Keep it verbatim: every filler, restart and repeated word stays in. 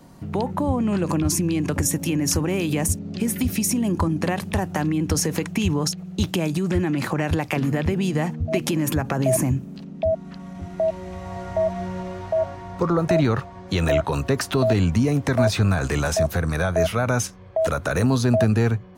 poco o nulo conocimiento que se tiene sobre ellas, es difícil encontrar tratamientos efectivos y que ayuden a mejorar la calidad de vida de quienes la padecen. Por lo anterior, y en el contexto del Día Internacional de las Enfermedades Raras, trataremos de entender